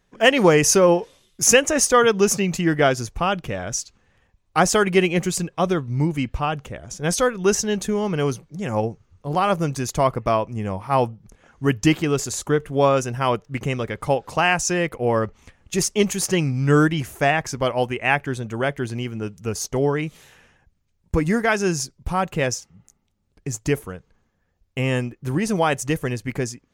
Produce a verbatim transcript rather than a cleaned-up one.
Anyway, so since I started listening to your guys' podcast, I started getting interested in other movie podcasts. And I started listening to them, and it was, you know, a lot of them just talk about, you know, how ridiculous a script was and how it became like a cult classic, or just interesting nerdy facts about all the actors and directors and even the, the story. But your guys' podcast is different. And the reason why it's different is because